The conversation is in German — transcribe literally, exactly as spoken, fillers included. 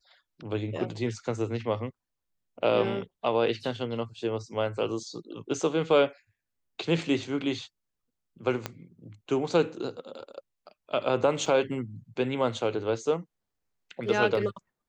Weil gegen Ja, gute Teams kannst du das nicht machen. ja, Ähm, aber ich kann schon genau verstehen, was du meinst. Also es ist auf jeden Fall knifflig, wirklich, weil du, du musst halt äh, äh, dann schalten, wenn niemand schaltet, weißt du? Und das ja, halt genau. dann.